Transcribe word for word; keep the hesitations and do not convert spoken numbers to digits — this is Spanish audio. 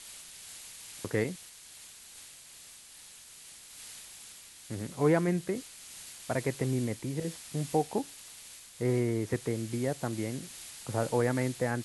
Ok. Ujú. Obviamente, para que te mimetices un poco, eh, se te envía también, o sea, obviamente